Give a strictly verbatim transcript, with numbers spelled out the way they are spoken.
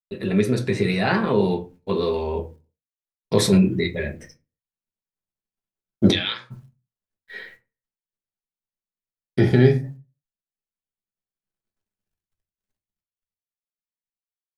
¿La misma especialidad o, o, o son diferentes? Ya. Ujú.